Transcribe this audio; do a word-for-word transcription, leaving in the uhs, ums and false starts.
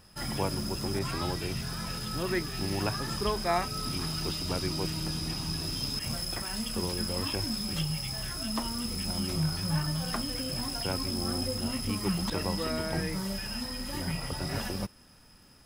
Kuan potong guys, nawa guys. Nubig mumula. Stroke ka. Tapos baring pot. Tuloy daw siya. Kami grabe mo na higo po sa baw sa tutong. Patang